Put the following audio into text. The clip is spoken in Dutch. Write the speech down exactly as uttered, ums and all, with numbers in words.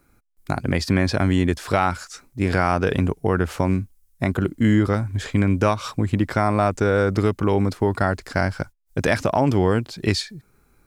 Nou, de meeste mensen aan wie je dit vraagt, die raden in de orde van enkele uren, misschien een dag, moet je die kraan laten druppelen om het voor elkaar te krijgen. Het echte antwoord is